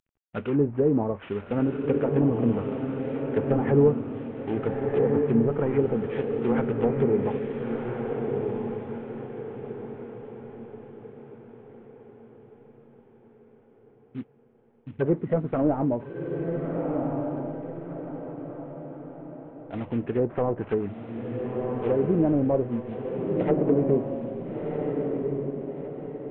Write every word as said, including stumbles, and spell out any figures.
هتقول لي ازاي؟ معرفش، بس انا نفسي ترجع تاني من غير مذاكره. كانت سنه حلوه وكانت، بس المذاكره هي اللي كانت بتحس الواحد بالتوتر والضغط. انت جبت كام في ثانويه عامه اصلا؟ انا كنت جايب سبعة وتسعين، قريبين يعني من بعض في المثال. دخلت كليه ايه؟